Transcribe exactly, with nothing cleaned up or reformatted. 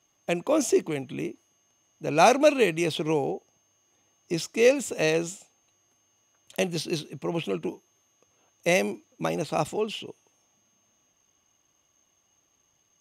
and consequently the Larmor radius rho scales as, and this is proportional to m minus half also.